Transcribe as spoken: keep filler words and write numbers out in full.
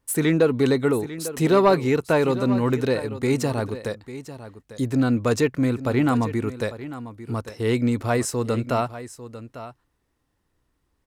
Cylinder ಬೆಲೆಗಳು ಸ್ಥಿರವಾಗಿ ಏರ್ತಾ ಇರೋದನ್ನ ನೋಡಿದ್ರೆ ಬೇಜಾರಾಗುತ್ತೆ. ಇದ್ ನನ್ ಬಜೆಟ್ ಮೇಲ್ ಪರಿಣಾಮ ಬೀರುತ್ತೆ, ಮತ್ ಹೇಗ್ ನಿಭಾಯಿಸೋದಂತ